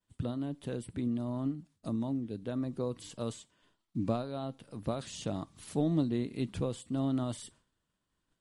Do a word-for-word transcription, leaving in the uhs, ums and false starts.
planet has been known among the demigods as Bharat Varsha. Formerly it was known as